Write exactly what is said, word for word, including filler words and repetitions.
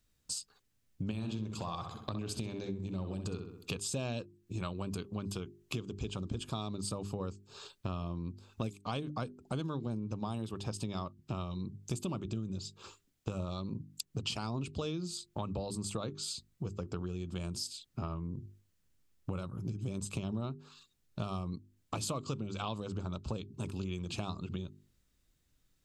managing the clock, understanding, you know, when to get set, you know, when to when to give the pitch on the pitch comm and so forth. Um, like I, I, I remember when the Miners were testing out, um, they still might be doing this, the um, the challenge plays on balls and strikes with like the really advanced, um, whatever, the advanced camera. Um, I saw a clip and it was Alvarez behind the plate, like leading the challenge. I mean,